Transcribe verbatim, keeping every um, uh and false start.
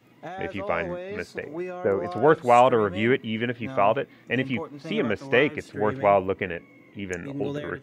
As if you find always, mistakes. So it's worthwhile to review it even if you no, filed it. And if you see a mistake, it's worthwhile looking at even older